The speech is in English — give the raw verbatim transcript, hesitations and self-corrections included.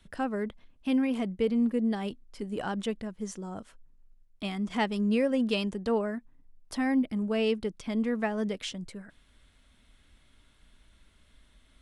Covered, Henry had bidden good night to the object of his love, and, having nearly gained the door, turned and waved a tender valediction to her.